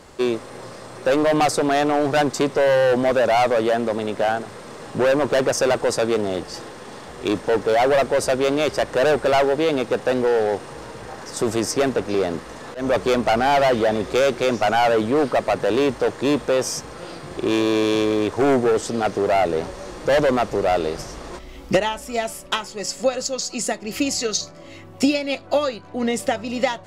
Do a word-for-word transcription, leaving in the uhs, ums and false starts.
Y tengo más o menos un ranchito moderado allá en Dominicana. Bueno, que hay que hacer la cosa bien hecha. Y porque hago la cosa bien hecha, creo que la hago bien, es que tengo suficiente cliente. Tengo aquí empanadas, yaniqueque, empanadas de yuca, pastelitos, quipes y jugos naturales, todos naturales. Gracias a sus esfuerzos y sacrificios, tiene hoy una estabilidad